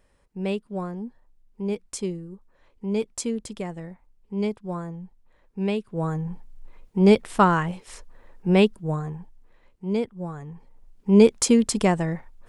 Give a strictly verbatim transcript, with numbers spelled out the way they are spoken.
Make one, knit two, knit two together, knit one, make one, knit five, make one, knit one, knit two together,